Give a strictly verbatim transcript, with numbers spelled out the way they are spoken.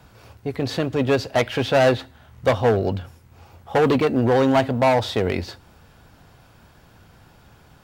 you can simply just exercise the hold. Holding it and rolling like a ball series.